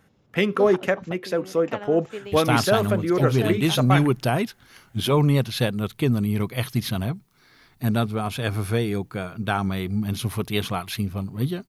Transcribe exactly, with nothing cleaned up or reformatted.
Pink eye kept niks outside the pub. While myself and the others reached the back. Dit is een nieuwe tijd. Zo neer te zetten dat kinderen hier ook echt iets aan hebben. En dat we als R V V ook uh, daarmee mensen voor het eerst laten zien van, weet je,